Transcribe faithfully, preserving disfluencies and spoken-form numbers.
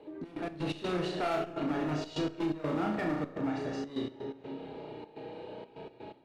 実証した、まあ、今、市場金利を何回も取ってましたし、